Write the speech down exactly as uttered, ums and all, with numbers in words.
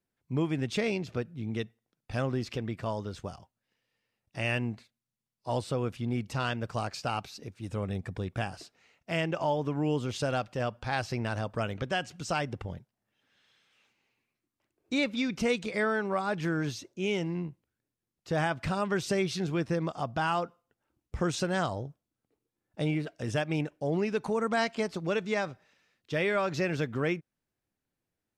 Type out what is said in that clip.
moving the chains, but you can get penalties can be called as well. And also, if you need time, the clock stops if you throw an incomplete pass. And all the rules are set up to help passing, not help running. But that's beside the point. If you take Aaron Rodgers in to have conversations with him about personnel, and you, does that mean only the quarterback gets? What if you have Jair Alexander's a great